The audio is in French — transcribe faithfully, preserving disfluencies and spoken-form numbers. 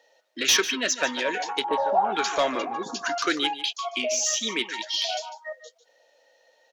Les chopines espagnoles étaient souvent de forme beaucoup plus conique et symétrique.